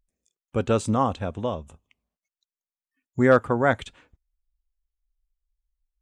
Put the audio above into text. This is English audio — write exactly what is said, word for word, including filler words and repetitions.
but does not have love. We are correct